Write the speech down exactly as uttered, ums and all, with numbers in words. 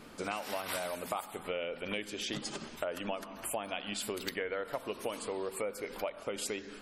There's an outline there on the back of the, the notice sheet. Uh, you might find that useful as we go. There are a couple of points I will refer to it quite closely.